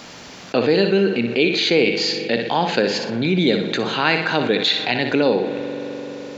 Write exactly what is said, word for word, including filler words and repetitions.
Available in eight shades, it offers medium to high coverage and a glow.